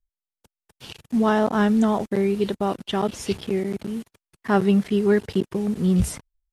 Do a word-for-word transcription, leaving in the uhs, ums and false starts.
While I'm not worried about job security, having fewer people means